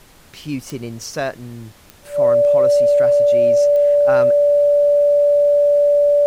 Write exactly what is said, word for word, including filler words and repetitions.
Putin in certain foreign policy strategies. Um,